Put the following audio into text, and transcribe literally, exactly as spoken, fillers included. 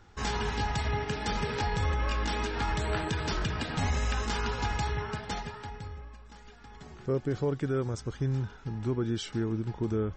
په پیښور کې د ماسپښین دوه بجې شوې ودونکو د